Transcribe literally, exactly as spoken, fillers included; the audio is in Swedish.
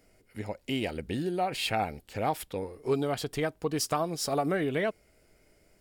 Vi har elbilar, kärnkraft och universitet på distans, alla möjligheter.